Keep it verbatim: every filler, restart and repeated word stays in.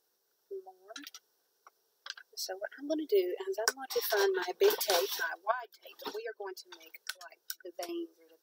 more. So what I'm going to do is I'm going to find my big tape, my wide tape, that we are going to make like the veins or the